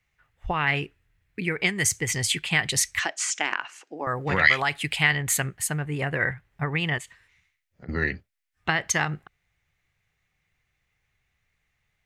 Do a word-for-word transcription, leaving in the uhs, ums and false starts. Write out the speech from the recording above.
why you're in this business. You can't just cut staff or whatever, right. like you can in some, some of the other arenas. Agreed. But um,